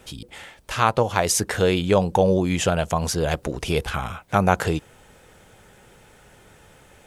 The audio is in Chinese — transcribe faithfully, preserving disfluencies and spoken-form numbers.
题，它都还是可以用公务预算的方式来补贴它，让它可以